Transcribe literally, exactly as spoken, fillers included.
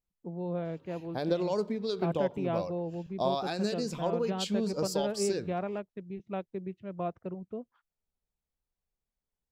वो है क्या बोलते हैं, and there are a lot of people have been talking about, वो भी बहुत अच्छा, and that is how do I choose a soft SIM? ग्यारह लाख से बीस लाख के बीच में बात करूं तो